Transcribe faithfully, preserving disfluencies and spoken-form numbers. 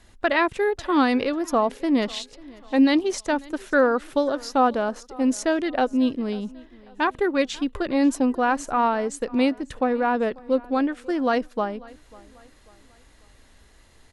But after a time it was all finished, and then he stuffed the fur full of sawdust and sewed it up neatly, after which he put in some glass eyes that made the toy rabbit look wonderfully lifelike.